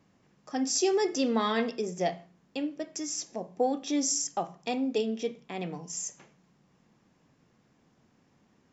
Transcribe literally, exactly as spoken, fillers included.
consumer demand is the impetus for poachers of endangered animals